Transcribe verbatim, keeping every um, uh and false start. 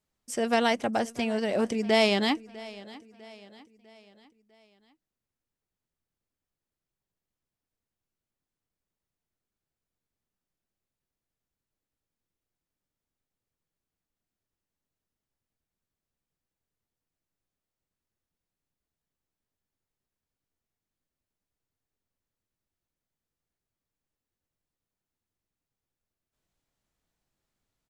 Você vai lá e trabalha, você tem outra, outra ideia, né?